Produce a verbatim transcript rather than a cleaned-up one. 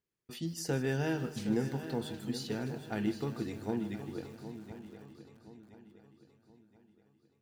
s'avérèrent d'une importance cruciale à l'époque des grandes découvertes.